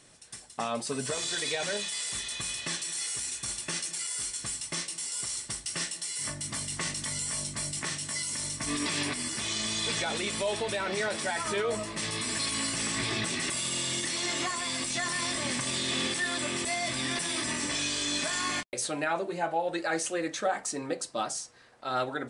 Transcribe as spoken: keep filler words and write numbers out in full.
Um, so the drums are together. We've got lead vocal down here on track two. So now that we have all the isolated tracks in Mixbus, uh, we're going to